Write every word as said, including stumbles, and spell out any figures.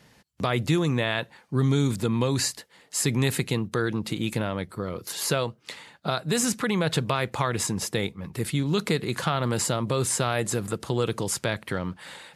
by doing that, remove the most significant burden to economic growth. So uh, this is pretty much a bipartisan statement. If you look at economists on both sides of the political spectrum,